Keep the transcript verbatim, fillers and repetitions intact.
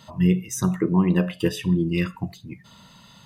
mais est simplement une application linéaire continue.